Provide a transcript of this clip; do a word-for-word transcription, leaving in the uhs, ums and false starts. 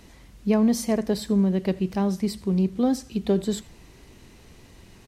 Hi ha una certa suma de capitals disponibles i tots es